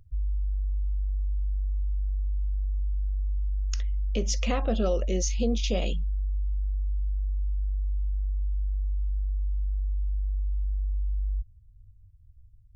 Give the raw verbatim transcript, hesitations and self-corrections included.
Its capital is Hinche.